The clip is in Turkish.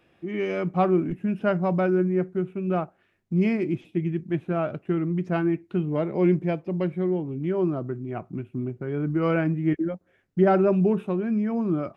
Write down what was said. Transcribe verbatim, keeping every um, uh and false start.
e, pardon üçüncü sayfa haberlerini yapıyorsun da niye işte gidip mesela atıyorum bir tane kız var olimpiyatta başarılı oldu. Niye onun haberini yapmıyorsun mesela? Ya da bir öğrenci geliyor bir yerden burs alıyor. Niye onu